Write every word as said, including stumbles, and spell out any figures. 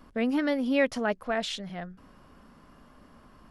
Bring him in here till I question him.